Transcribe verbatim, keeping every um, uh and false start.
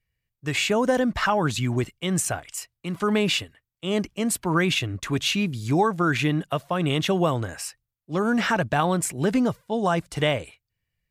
The show that empowers you with insights, information, and inspiration to achieve your version of financial wellness. Learn how to balance living a full life today.